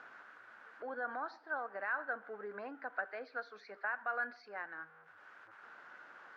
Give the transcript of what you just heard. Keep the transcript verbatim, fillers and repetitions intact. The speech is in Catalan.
Ho demostra el grau d'empobriment que pateix la societat valenciana.